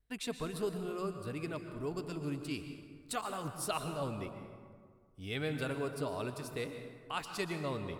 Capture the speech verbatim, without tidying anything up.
అంతరిక్ష పరిశోధనలో జరిగిన పురోగతుల గురించి చాలా ఉత్సాహంగా ఉంది! ఏమేం జరగవచ్చో ఆలోచిస్తే ఆశ్చర్యంగా ఉంది.